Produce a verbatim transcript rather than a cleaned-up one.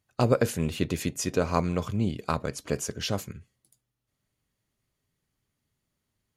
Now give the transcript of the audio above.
Aber öffentliche Defizite haben noch nie Arbeitsplätze geschaffen.